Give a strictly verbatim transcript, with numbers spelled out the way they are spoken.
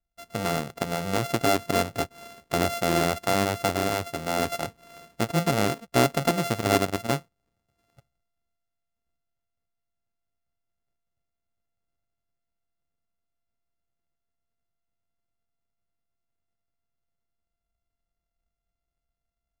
con la, con la música diferente, con las ideas, con las ideas y todo eso. Y cuéntame, ¿tú, tú tienes otro ahora mismo?